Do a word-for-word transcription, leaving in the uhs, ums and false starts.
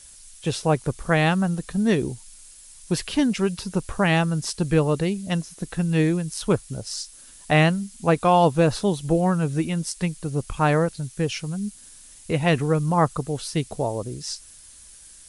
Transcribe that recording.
just like the pram and the canoe, was kindred to the pram in stability and to the canoe in swiftness, and, like all vessels born of the instinct of the pirate and fisherman, it had remarkable sea qualities.